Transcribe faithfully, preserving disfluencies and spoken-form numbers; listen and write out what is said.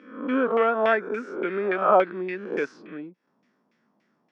You were like this to me and hug me and kiss me.